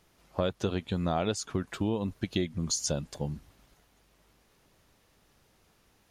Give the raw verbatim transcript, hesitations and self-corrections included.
Heute regionales Kultur- und Begegnungszentrum.